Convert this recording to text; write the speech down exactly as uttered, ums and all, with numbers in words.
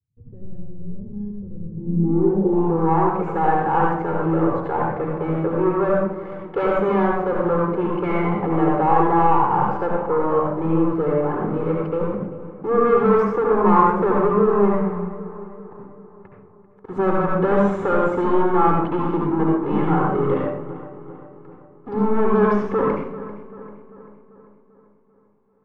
के साथ आज का व्लॉग स्टार्ट करते हैं। तो व्यूअर्स, कैसे हैं आप सब लोग? ठीक हैं? अल्लाह ताला आप सबको अपने ईमान में रखे। जबरदस्त सीन आपकी खिदमत में हाजिर है।